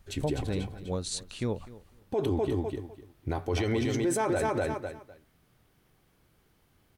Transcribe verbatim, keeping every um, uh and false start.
Po drugie, na poziomie liczby zadań.